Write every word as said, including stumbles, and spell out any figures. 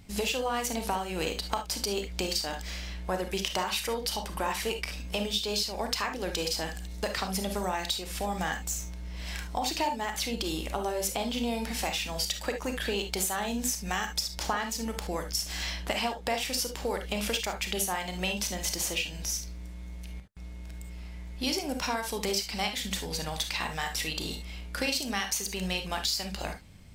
Visualize and evaluate up-to-date data, whether it be cadastral, topographic, image data or tabular data that comes in a variety of formats. AutoCAD Map three D allows engineering professionals to quickly create designs, maps, plans and reports that help better support infrastructure design and maintenance decisions. Using the powerful data connection tools in AutoCAD Map three D, creating maps has been made much simpler.